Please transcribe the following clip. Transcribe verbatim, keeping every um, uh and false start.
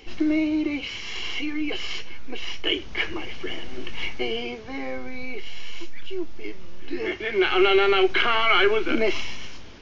You made a serious mistake, my friend. A very stupid... No, no, no, no, Carl, I was... A...